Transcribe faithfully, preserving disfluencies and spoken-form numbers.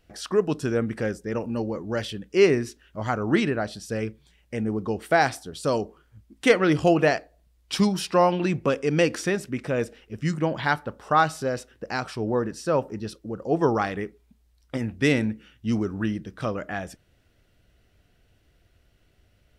scribble to them because they don't know what Russian is, or how to read it, I should say, and it would go faster. So can't really hold that too strongly, but it makes sense because if you don't have to process the actual word itself, it just would override it, and then you would read the color as